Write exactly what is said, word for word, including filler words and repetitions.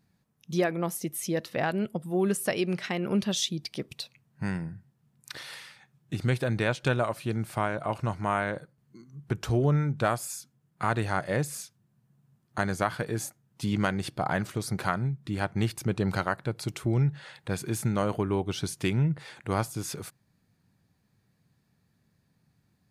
diagnostiziert werden, obwohl es da eben keinen Unterschied gibt. Hm. Ich möchte an der Stelle auf jeden Fall auch nochmal betonen, dass A D H S eine Sache ist, die man nicht beeinflussen kann. Die hat nichts mit dem Charakter zu tun. Das ist ein neurologisches Ding. Du hast es